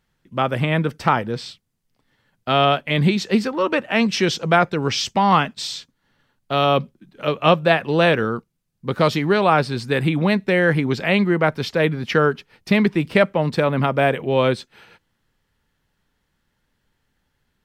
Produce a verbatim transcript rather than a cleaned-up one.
by the hand of Titus, uh, and he's he's a little bit anxious about the response uh, of, of that letter because he realizes that he went there, he was angry about the state of the church. Timothy kept on telling him how bad it was.